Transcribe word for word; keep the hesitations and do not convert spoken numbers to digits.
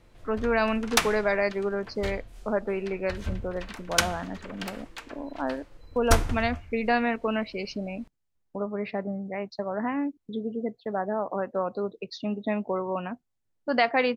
প্রচুর এমন কিছু করে বেড়ায় যেগুলো হচ্ছে হয়তো ইলিগাল, কিন্তু ওদের কিছু বলা হয় না সেরকম ভাবে। তো আর খোলা মানে ফ্রিডমের কোনো শেষই নেই, পুরোপুরি স্বাধীন, যা ইচ্ছা করো। হ্যাঁ, কিছু কিছু ক্ষেত্রে বাধা, হয়তো অত এক্সট্রিম কিছু আমি করবো না, তো দেখার